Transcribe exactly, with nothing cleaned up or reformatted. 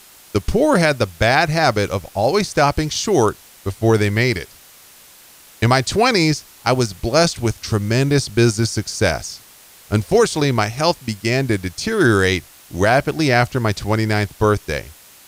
The poor had the bad habit of always stopping short before they made it. In my twenties, I was blessed with tremendous business success. Unfortunately, my health began to deteriorate rapidly after my twenty-ninth birthday.